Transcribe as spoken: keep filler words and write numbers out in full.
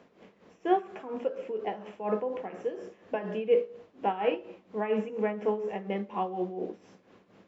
served comfort food at affordable prices but did it by rising rentals and manpower woes